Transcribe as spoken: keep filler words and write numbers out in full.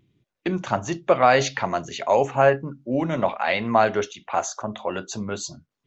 Im Transitbereich kann man sich aufhalten, ohne noch einmal durch die Passkontrolle zu müssen.